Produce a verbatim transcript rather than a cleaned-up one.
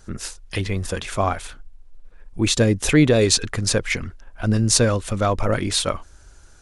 eighteen thirty-five. We stayed three days at Conception and then sailed for Valparaiso.